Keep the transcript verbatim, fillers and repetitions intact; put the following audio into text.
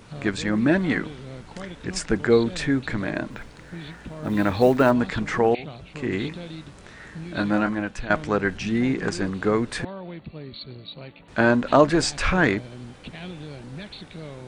gives you a menu. It's the go to command. I'm going to hold down the control key, and then I'm going to tap letter G as in go to, and I'll just type